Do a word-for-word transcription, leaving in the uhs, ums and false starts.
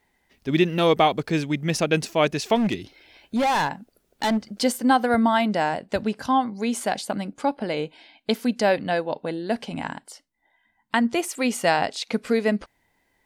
that we didn't know about because we'd misidentified this fungi. Yeah. And just another reminder that we can't research something properly if we don't know what we're looking at. And this research could prove important.